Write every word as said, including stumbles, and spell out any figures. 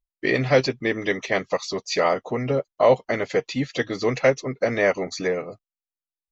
beinhaltet neben dem Kernfach Sozialkunde auch eine vertiefte Gesundheits- und Ernährungslehre.